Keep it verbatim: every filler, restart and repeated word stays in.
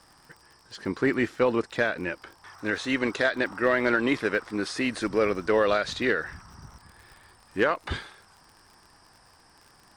is completely filled with catnip. There's even catnip growing underneath of it from the seeds who blew out of the door last year. Yep.